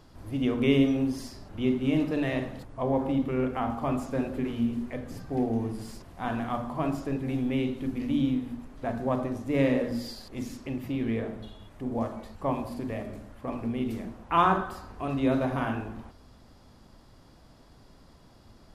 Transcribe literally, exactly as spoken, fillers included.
video games, be it the internet. Our people are constantly exposed and are constantly made to believe that what is theirs is inferior to what comes to them from the media. Art, on the other hand,